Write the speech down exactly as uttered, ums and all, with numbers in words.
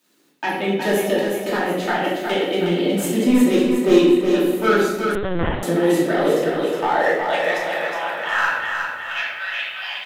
I think just to kind of try to fit in the institute, they, they, the first semester is relatively hard. Like,